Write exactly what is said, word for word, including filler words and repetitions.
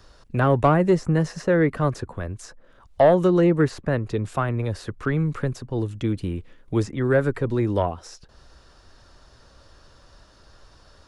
Now by this necessary consequence, all the labor spent in finding a supreme principle of duty was irrevocably lost.